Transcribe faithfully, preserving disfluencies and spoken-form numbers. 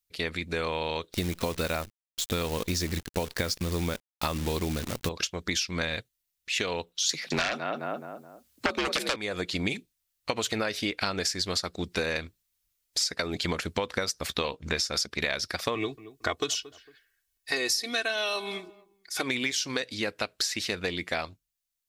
και βίντεο γενικότερα στο Easy Greek Podcast, να δούμε αν μπορούμε να το χρησιμοποιήσουμε πιο συχνά. Να, να, να, να. Θα πούμε και αυτό μια δοκιμή. Όπως και να έχει, αν εσείς μας ακούτε σε κανονική μορφή podcast, αυτό δεν σας επηρεάζει καθόλου κάπως. Ε, σήμερα θα μιλήσουμε για τα ψυχεδελικά.